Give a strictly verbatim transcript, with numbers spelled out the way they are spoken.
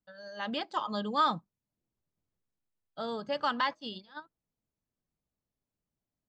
là biết chọn rồi đúng không? Ừ, thế còn ba chỉ nhá.